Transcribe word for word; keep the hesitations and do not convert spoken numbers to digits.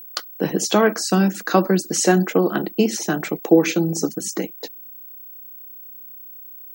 The historic South covers the central and east-central portions of the state.